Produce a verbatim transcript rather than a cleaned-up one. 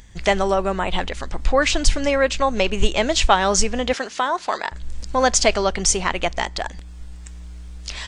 Then the logo might have different proportions from the original. Maybe the image file is even a different file format. Well, let's take a look and see how to get that done.